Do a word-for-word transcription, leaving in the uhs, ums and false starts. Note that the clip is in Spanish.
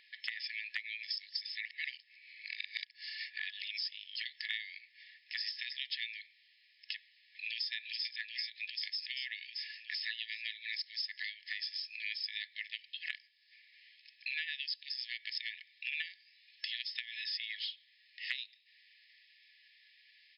que se mantenga lo más necesario, pero uh, Lindsay, yo creo que si estás luchando, que no sé, no sé, no sé, no sé, está llevando algunas cosas a cabo que dices, no estoy de acuerdo, ahora, una de dos cosas va a pasar. Una, Dios te va a decir, hey,